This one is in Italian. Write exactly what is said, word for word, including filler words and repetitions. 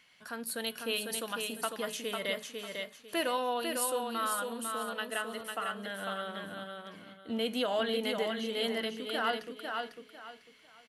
canzone che canzone insomma che, si fa insomma, piacere, si fa piacere. Però, Però insomma, insomma non sono una grande sono una fan, grande fan né di Olly né, né del genere, più che altro, più che altro.